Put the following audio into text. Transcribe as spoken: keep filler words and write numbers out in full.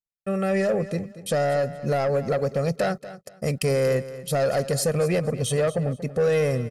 una vida útil. O sea, la, la cuestión está en que, o sea, hay que hacerlo bien, porque eso lleva como un tipo de,